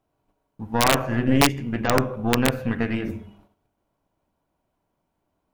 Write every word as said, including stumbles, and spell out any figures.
was released without bonus material.